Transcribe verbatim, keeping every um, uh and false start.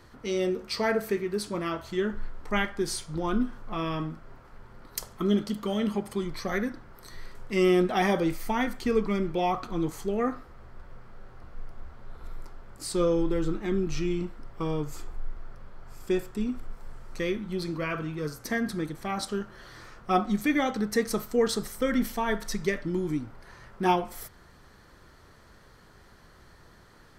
and try to figure this one out here. Practice one. Um, I'm going to keep going. Hopefully you tried it. And I have a five kilogram block on the floor. So there's an M G of fifty. Okay, using gravity as ten to make it faster. Um, you figure out that it takes a force of thirty-five to get moving. Now,